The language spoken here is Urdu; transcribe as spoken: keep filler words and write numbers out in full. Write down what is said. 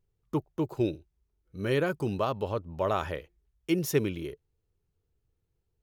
ٹک ٹک ہوں، میرا کنبہ بہت بڑا ہے، ان سے ملیے۔